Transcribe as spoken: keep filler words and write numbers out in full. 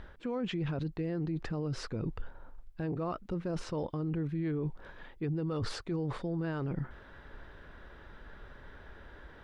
Georgie had a dandy telescope and got the vessel under view in the most skillful manner.